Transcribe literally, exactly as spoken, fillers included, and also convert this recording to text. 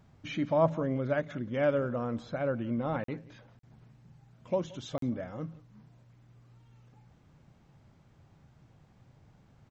Sheaf offering was actually gathered on Saturday night, close to sundown.